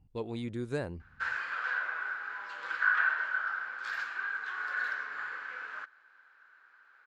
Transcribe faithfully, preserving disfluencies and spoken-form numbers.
What will you do then?